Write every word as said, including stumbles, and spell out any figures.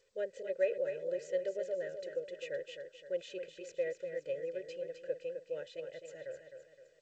Once in a great while, Lucinda was allowed to go to church when she could be spared from her daily routine of cooking, washing, et cetera.